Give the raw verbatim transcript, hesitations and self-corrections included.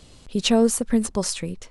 He chose the principal street.